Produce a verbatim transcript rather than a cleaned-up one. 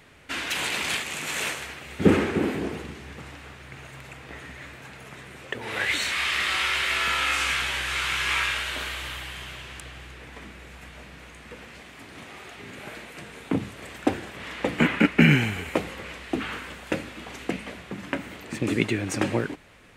Seem to be doing some work.